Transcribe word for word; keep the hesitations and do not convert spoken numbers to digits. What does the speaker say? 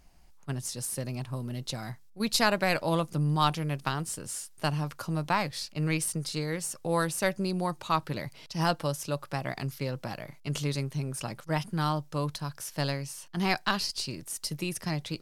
when it's just sitting at home in a jar. We chat about all of the modern advances that have come about in recent years, or certainly more popular, to help us look better and feel better, including things like retinol, Botox, fillers, and how attitudes to these kind of treatments